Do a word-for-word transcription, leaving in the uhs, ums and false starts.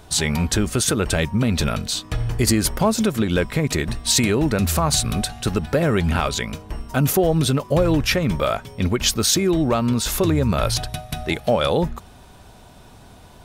to facilitate maintenance. It is positively located, sealed and fastened to the bearing housing and forms an oil chamber in which the seal runs fully immersed. The oil